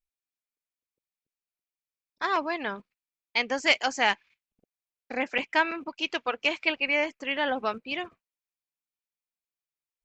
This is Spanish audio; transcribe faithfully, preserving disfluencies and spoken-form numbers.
Ah, bueno. Entonces, o sea, refrescame un poquito, ¿por qué es que él quería destruir a los vampiros?